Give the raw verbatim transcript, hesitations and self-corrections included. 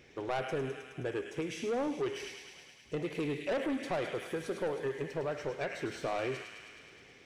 The Latin meditatio, which indicated every type of physical or intellectual exercise,